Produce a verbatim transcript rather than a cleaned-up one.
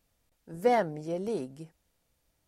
Vämjelig.